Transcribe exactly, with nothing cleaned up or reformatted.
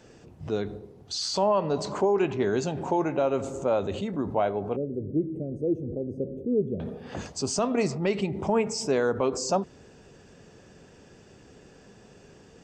The psalm that's quoted here isn't quoted out of uh, the Hebrew Bible, but out of the Greek translation called the Septuagint. So somebody's making points there about some